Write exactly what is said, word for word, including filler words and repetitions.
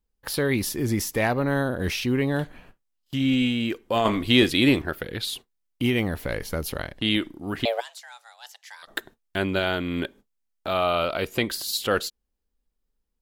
her? He's, is he stabbing her or shooting her? He um he is eating her face. Eating her face, that's right. He, he runs her over with a truck. And then uh, I think starts